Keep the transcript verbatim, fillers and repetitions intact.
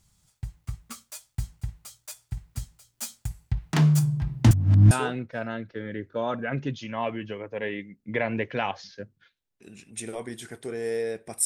Duncan anche mi ricordi, anche Ginobili, giocatore di grande classe. Ginobili, giocatore pazzesco.